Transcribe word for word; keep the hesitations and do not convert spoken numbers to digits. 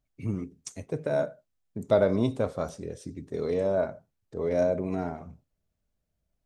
Esta está, para mí está fácil, así que te voy a, te voy a dar una,